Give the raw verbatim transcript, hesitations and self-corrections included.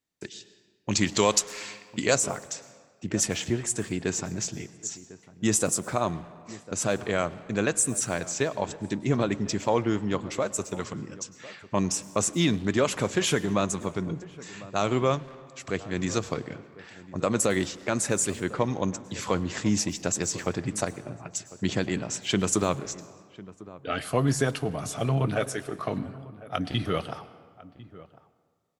und hielt dort, wie er sagt, die bisher schwierigste Rede seines Lebens. Wie es dazu kam, weshalb er in der letzten Zeit sehr oft mit dem ehemaligen T V-Löwen Jochen Schweizer telefoniert und was ihn mit Joschka Fischer gemeinsam verbindet, darüber sprechen wir in dieser Folge. Und damit sage ich ganz herzlich willkommen und ich freue mich riesig, dass er sich heute die Zeit genommen hat. Michael Ehlers, schön, dass du da bist. Ja, ich freue mich sehr, Thomas. Hallo und herzlich willkommen an die Hörer.